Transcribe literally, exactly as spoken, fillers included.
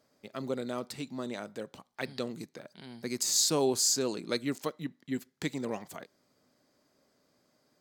I'm gonna now take money out of their pocket. I mm. don't get that. Mm. Like, it's so silly. Like, you're you're you're picking the wrong fight.